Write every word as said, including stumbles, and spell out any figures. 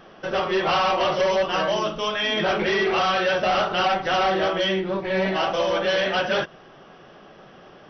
विभावसो नमोस्तु नीलग्रीवाय सहस्राक्षाय मे अतो जय अच